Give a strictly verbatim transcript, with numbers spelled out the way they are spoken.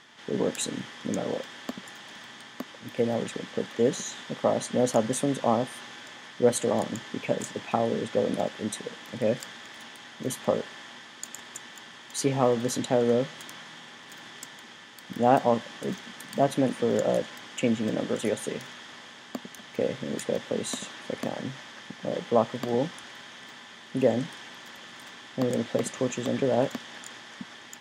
it works in no matter what. Okay, now we're just going to put this across. Notice how this one's off, the rest are on, because the power is going up into it, okay? This part. See how this entire row? That all, that's meant for uh, changing the numbers, you'll see. Okay, I'm just going to place, if I can, a block of wool. Again. And we're going to place torches under that.